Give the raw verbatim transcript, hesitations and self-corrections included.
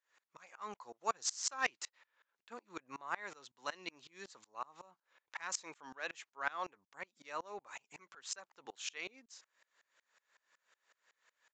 My uncle, what a sight! Don't you admire those blending hues of lava, passing from reddish-brown to bright yellow by imperceptible shades?